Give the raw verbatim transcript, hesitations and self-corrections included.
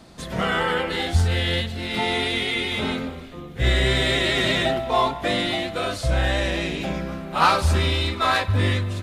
Pearly city, it won't be the same. I'll see my picture.